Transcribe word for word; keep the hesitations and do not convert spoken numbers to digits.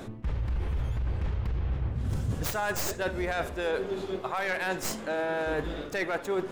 Besides that, we have the higher end uh, Tegra two